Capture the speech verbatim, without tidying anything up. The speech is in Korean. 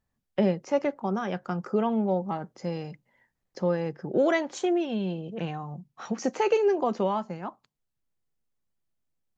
예. 책 읽거나 약간 그런 거가 제 저의 그 오랜 취미예요. 혹시 책 읽는 거 좋아하세요?